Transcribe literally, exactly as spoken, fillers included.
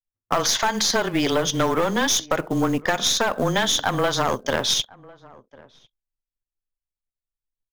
Els fan servir les neurones per comunicar-se unes amb les altres.